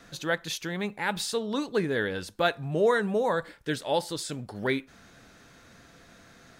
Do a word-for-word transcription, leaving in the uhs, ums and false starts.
direct to streaming? Absolutely there is, but more and more, there's also some great